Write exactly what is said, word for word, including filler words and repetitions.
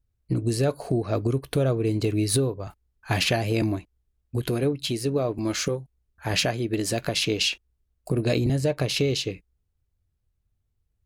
niguza kuhuha gurikutora burengye rw'izooba aha shaaha emwe, gutoore bukiizi bwa bumosho aha shaaha ibiri z'akasheeshe. Kuruga ina z'akasheeshe